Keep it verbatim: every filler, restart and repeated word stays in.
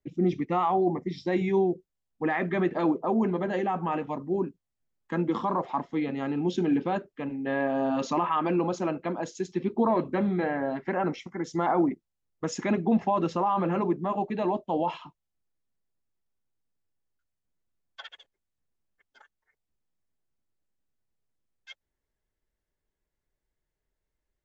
الفينش بتاعه مفيش زيه، ولاعيب جامد قوي. اول ما بدأ يلعب مع ليفربول كان بيخرف حرفيا. يعني الموسم اللي فات كان آه، صلاح عمل له مثلا كام اسيست في كرة قدام آه، فرقة انا مش فاكر اسمها قوي، بس كان الجون فاضي، صلاح عملها له بدماغه كده، الواد طوحها.